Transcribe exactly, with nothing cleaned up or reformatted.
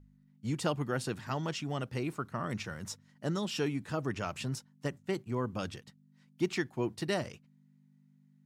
You tell Progressive how much you want to pay for car insurance, and they'll show you coverage options that fit your budget. Get your quote today.